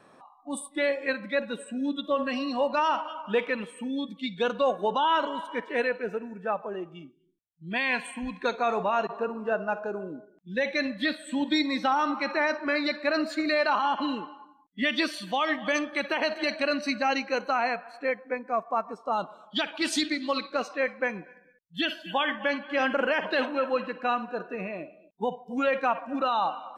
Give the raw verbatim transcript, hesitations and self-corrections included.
उसके इर्द गिर्द सूद तो नहीं होगा, लेकिन सूद की गर्दो गुबार उसके चेहरे पे जरूर जा पड़ेगी। मैं सूद का कारोबार करूं या ना करूं, लेकिन जिस सूदी निजाम के तहत मैं ये करेंसी ले रहा हूं, ये जिस वर्ल्ड बैंक के तहत ये करेंसी जारी करता है, स्टेट बैंक ऑफ पाकिस्तान या किसी भी मुल्क का स्टेट बैंक, जिस वर्ल्ड बैंक के अंडर रहते हुए वो ये काम करते हैं, वो पूरे का पूरा